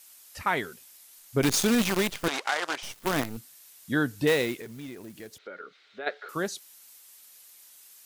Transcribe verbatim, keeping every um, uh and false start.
tired. But as soon as you reach for the Irish Spring, your day immediately gets better. That crisp